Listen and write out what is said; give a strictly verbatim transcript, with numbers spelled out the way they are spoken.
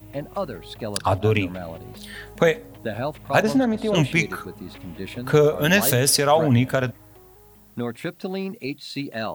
a dori. Păi, haideți să ne amintim un pic că în Efes erau unii care